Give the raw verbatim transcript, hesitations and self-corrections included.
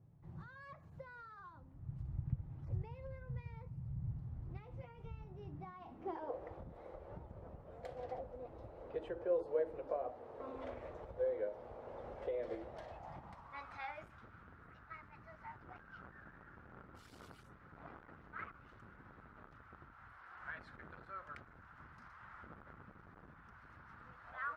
Awesome! I made a little mess. Next we're going to do Diet Coke. I gotta open it. Get your pills away from the pop. Um, there you go. Candy. Mentos. Get my Mentos out of the way. Alright, scoot those over.